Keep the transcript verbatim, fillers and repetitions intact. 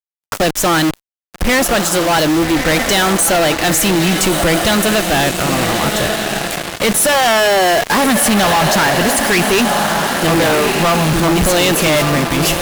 clips on. Paris watches a lot of movie breakdowns, so like I've seen YouTube breakdowns of it, but I don't want to watch it. It's uh, I haven't seen it in a long time, but it's creepy. Okay. The Roman Polanski kid, maybe.